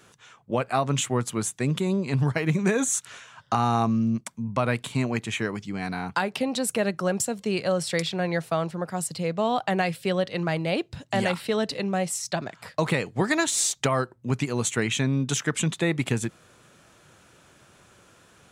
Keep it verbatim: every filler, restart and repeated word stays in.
what Alvin Schwartz was thinking in writing this. Um, but I can't wait to share it with you, Anna. I can just get a glimpse of the illustration on your phone from across the table, and I feel it in my nape, and yeah. I feel it in my stomach. Okay, we're going to start with the illustration description today because it